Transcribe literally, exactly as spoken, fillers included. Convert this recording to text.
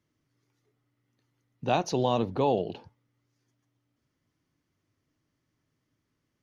That's a lot of gold.